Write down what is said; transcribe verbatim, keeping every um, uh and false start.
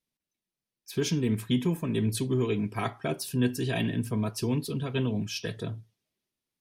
Zwischen dem Friedhof und dem zugehörigen Parkplatz findet sich eine Informations- und Erinnerungsstätte.